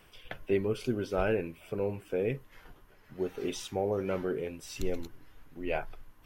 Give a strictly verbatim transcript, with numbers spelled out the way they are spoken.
They mostly reside in Phnom Penh with a smaller number in Siem Reap.